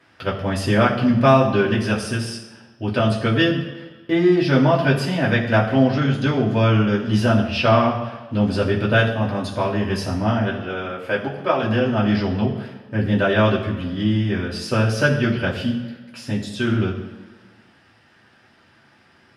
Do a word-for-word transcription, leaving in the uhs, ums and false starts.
.ca qui nous parle de l'exercice au temps du COVID et je m'entretiens avec la plongeuse de haut vol Lisanne Richard, dont vous avez peut-être entendu parler récemment. Elle euh, fait beaucoup parler d'elle dans les journaux. Elle vient d'ailleurs de publier euh, sa, sa biographie qui s'intitule